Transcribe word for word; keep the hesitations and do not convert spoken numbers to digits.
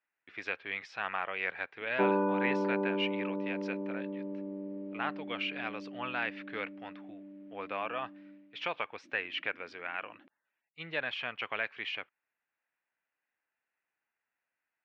Fizetőink számára érhető el a részletes írott jegyzettel együtt. Látogass el az onlifekör pont hu oldalra, és csatlakozz te is kedvező áron. Ingyenesen csak a legfrissebb